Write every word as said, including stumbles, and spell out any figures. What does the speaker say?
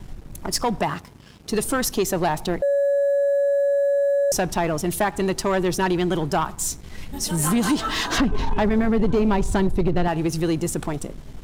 Let's go back to the first case of laughter. Subtitles. In fact, in the Torah, there's not even little dots. It's really, I, I remember the day my son figured that out. He was really disappointed.